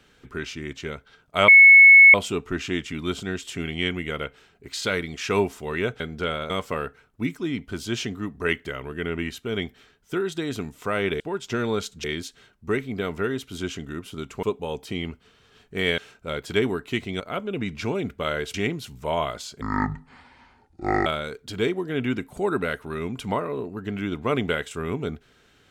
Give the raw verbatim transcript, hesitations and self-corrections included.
Appreciate you. I also appreciate you listeners tuning in. We got an exciting show for you. And uh, off our weekly position group breakdown, we're going to be spending Thursdays and Fridays, sports journalist Jays, breaking down various position groups for the football team. And uh, today we're kicking up. I'm going to be joined by James Voss. And uh, today we're going to do the quarterback room. Tomorrow we're going to do the running backs room. And